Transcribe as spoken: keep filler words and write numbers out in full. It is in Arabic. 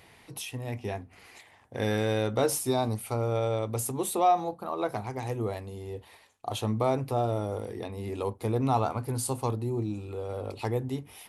كنتش هناك يعني. أه بس يعني ف بس بص بقى، ممكن اقول لك على حاجه حلوه يعني. عشان بقى انت، يعني لو اتكلمنا على اماكن السفر دي والحاجات دي،